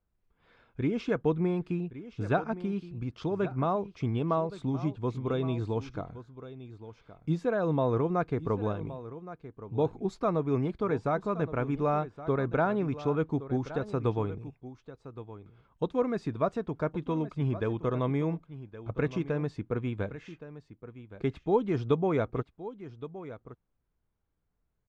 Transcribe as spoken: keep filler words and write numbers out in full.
Riešia podmienky, za akých by človek mal či nemal slúžiť v ozbrojených zložkách. Izrael mal rovnaké problémy. Boh ustanovil niektoré základné pravidlá, ktoré bránili človeku púšťať sa do vojny. Otvorme si dvadsiatu kapitolu knihy Deuteronomium a prečítajme si prvý verš. Keď pôjdeš do boja proti